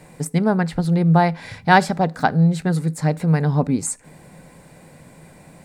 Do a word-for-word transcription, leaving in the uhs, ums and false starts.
Das nehmen wir manchmal so nebenbei. Ja, ich habe halt gerade nicht mehr so viel Zeit für meine Hobbys.